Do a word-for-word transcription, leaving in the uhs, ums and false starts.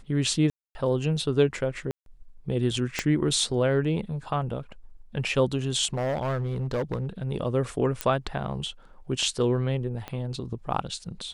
He received intelligence of their treachery, made his retreat with celerity and conduct, and sheltered his small army in Dublin and the other fortified towns which still remained in the hands of the Protestants.